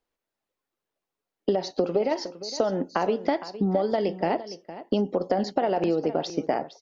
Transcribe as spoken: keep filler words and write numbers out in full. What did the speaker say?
Les torberes són hàbitats molt delicats importants per a la biodiversitat.